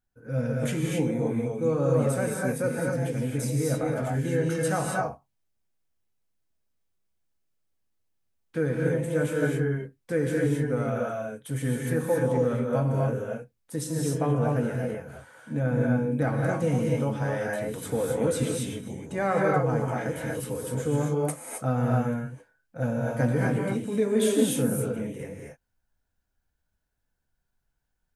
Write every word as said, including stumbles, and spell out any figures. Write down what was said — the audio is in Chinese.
呃，不是一部，有一个也算也算它已经成了一个系列吧，就是《猎人之鞘》。对，猎人之鞘是，对，是那个就是最后的这个邦德，最新的这个邦德他演的。那两部电影都还挺不错的，尤其是第一部。第二部的话也还挺不错，就是说，嗯呃，感觉还是第一部略微逊色了一点点。